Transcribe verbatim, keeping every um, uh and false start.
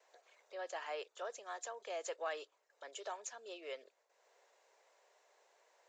呢位就係佐治亞州嘅席位，民主黨參議員